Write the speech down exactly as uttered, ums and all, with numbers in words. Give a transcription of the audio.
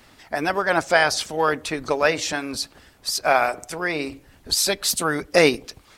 And then we're going to fast forward to Galatians uh, three, six through eight.